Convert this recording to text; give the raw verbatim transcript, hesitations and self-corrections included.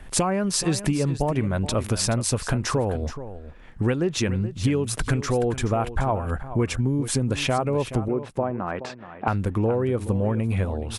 Science is the embodiment of the sense of control. Religion yields the control to that power which moves in the shadow of the woods by night and the glory of the morning hills.